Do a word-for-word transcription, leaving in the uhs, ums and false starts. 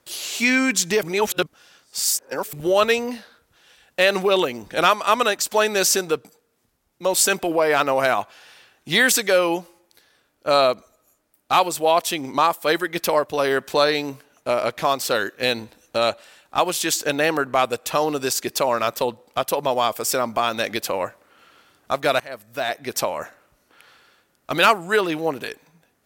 Huge difference. Wanting and willing. And I'm, I'm going to explain this in the most simple way I know how. Years ago, uh, I was watching my favorite guitar player playing uh, a concert, and uh, I was just enamored by the tone of this guitar. And I told I told my wife, I said, I'm buying that guitar. I've got to have that guitar. I mean, I really wanted it.